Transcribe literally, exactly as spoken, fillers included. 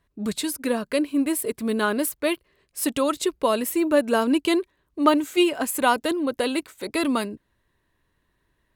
بہٕ چھس گراكن ہٕنٛدس اطمینانس پیٹھ سٹورٕچہِ پالیسی بدلاونہٕ کٮ۪ن منفی اثراتن متعلق فکر مند۔